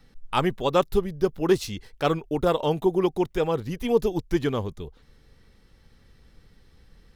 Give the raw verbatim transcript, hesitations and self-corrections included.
আমি পদার্থবিদ্যা পড়েছি কারণ ওটার অঙ্কগুলো করতে আমার রীতিমতো উত্তেজনা হত।